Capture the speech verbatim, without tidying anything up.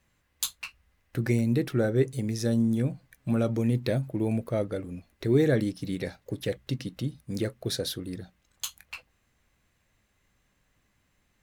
Tugende tulabe emizannyo mu Labonita ku lw'omukaaga luno. Teweeraliikirira ku kya tikiti nja kusasulira.